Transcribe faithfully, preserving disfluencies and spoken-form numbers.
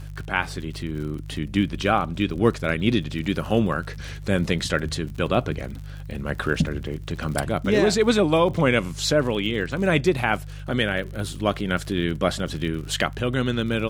capacity to to do the job, do the work that I needed to do, do the homework, then things started to build up again, and my career started to, to come back up. But yeah. it was it was a low point of several years. I mean, I did have. I mean, I was lucky enough to do, blessed enough to do Scott Pilgrim in the middle